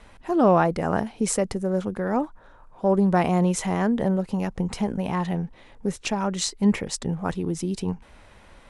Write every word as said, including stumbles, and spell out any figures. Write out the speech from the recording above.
"Hello, Idella," he said to the little girl, holding by Annie's hand and looking up intently at him with childish interest in what he was eating.